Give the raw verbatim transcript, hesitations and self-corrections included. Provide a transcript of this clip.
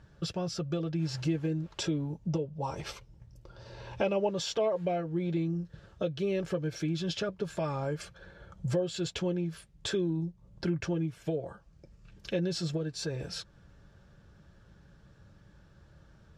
responsibilities given to the wife. And I want to start by reading again from Ephesians chapter five, verses twenty-two through twenty-four. And this is what it says.